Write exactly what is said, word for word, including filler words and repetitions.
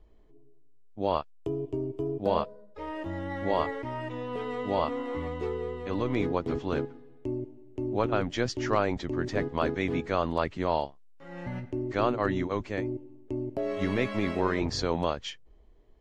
Wa. Wa. Wa. Wa. Illumi, what the flip? What, I'm just trying to protect my baby gone like y'all. Gone, are you okay? You make me worrying so much.